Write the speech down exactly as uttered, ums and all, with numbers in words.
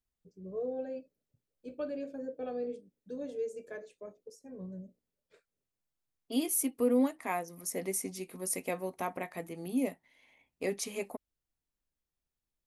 Vôlei. E poderia fazer pelo menos duas vezes de cada esporte por semana, né? E se por um acaso você decidir que você quer voltar para academia, eu te recomendo